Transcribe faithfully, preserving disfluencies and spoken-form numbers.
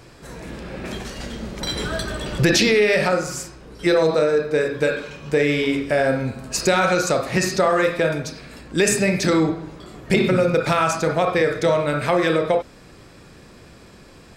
The G A A has, you know, the the the, the um, status of historic, and listening to people in the past and what they have done and how you look up.